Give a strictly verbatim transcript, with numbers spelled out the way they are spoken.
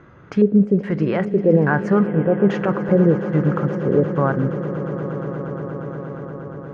Tiefen sind für die erste Generation von Doppelstock-Pendelzügen konstruiert worden.